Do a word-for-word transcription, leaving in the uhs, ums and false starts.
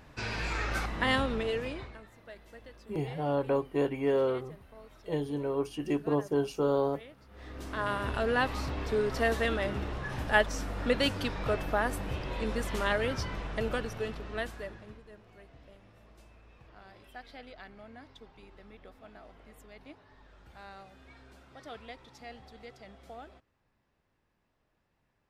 I am Mary. I'm super excited today Yeah, to Doctor engage Here and false is challenges university as well as professor. incorporate. Uh, I would love to tell them and that may they keep God first in this marriage, and God is going to bless them and give them great things. Uh, it's actually an honor to be the maid of honor of this wedding. Uh, what I would like to tell Juliet and Paul